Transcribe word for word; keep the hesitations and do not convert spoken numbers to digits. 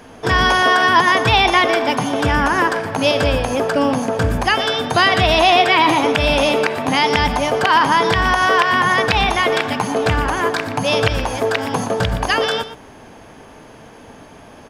दे लड़ लगिया मेरे तू गम परे रह दे मैं लज पहला दे लड़ लगिया मेरे